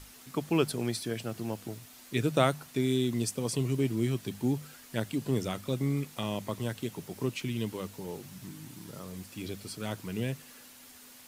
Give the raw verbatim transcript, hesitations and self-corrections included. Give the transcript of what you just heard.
kopule, co umísťuješ na tu mapu. Je to tak, ty města vlastně můžou být dvojího typu, nějaký úplně základní a pak nějaký jako pokročilý, nebo jako, já nevím, v té hře to se nějak jmenuje.